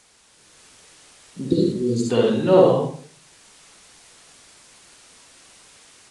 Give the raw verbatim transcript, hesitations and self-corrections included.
That was the law.